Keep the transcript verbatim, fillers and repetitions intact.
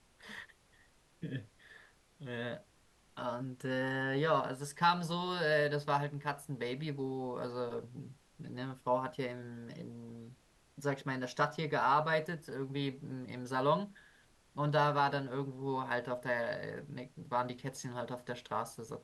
Ja. Und äh, ja, also es kam so, äh, das war halt ein Katzenbaby, wo, also eine Frau hat hier im, in, sag ich mal, in der Stadt hier gearbeitet, irgendwie im, im Salon. Und da war dann irgendwo halt auf der, äh, ne, waren die Kätzchen halt auf der Straße so